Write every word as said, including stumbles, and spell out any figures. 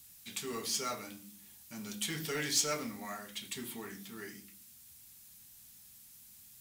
to two oh seven and the two thirty-seven wire to two forty-three.